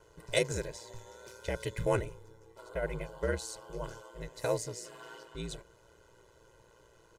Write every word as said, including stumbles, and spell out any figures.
Exodus chapter twenty, starting at verse one, and it tells us these